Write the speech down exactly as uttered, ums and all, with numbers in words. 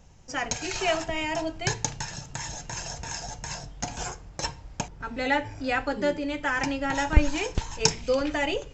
सारखी शेव तयार होते। आपल्याला या पद्धतीने तार निघाला पाहिजे, एक दोन तारी